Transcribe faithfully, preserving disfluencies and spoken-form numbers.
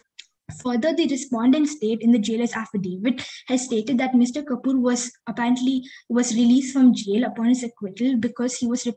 Further, the respondent state in the jailer's affidavit has stated that Mister Kapoor was apparently was released from jail upon his acquittal because he was